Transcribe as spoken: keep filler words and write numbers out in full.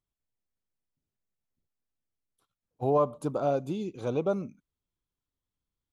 هو بتبقى دي غالبا.